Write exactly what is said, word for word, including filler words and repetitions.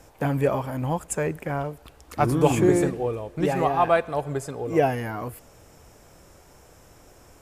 Da haben wir auch eine Hochzeit gehabt. Also doch ein bisschen Urlaub. Nicht ja, nur ja. arbeiten, auch ein bisschen Urlaub. Ja, ja. Auf